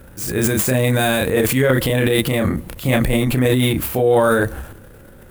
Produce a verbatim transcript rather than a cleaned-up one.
Is it saying that if you have a candidate cam- campaign committee for